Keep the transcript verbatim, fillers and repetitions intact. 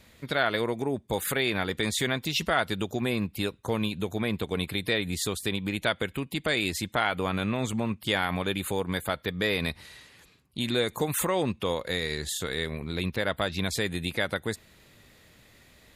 Centrale Eurogruppo frena le pensioni anticipate, documenti con i, documento con i criteri di sostenibilità per tutti i paesi. Padoan, non smontiamo le riforme fatte bene. Il confronto è, è l'intera pagina sei dedicata a questo.